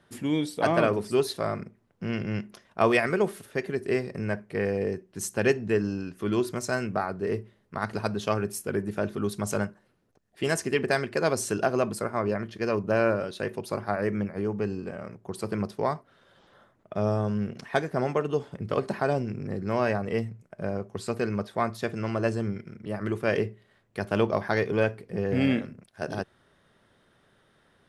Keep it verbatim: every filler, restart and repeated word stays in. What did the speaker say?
فلوس، حتى اه لو بس. بفلوس. ف م- م. او يعملوا في فكرة ايه، انك آه، تسترد الفلوس مثلا بعد ايه، معاك لحد شهر تسترد فيها الفلوس مثلا. في ناس كتير بتعمل كده، بس الاغلب بصراحة ما بيعملش كده، وده شايفه بصراحة عيب من عيوب الكورسات المدفوعة. أم، حاجة كمان برضو، انت قلت حالا ان هو يعني ايه، آه، كورسات المدفوعة انت شايف ان هم لازم يعملوا فيها ايه، كتالوج او حاجة، يقول لك آه، امم.